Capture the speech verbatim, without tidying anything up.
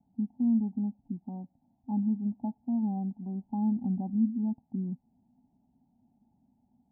featuring indigenous peoples on whose ancestral lands Wayfarm and W G X D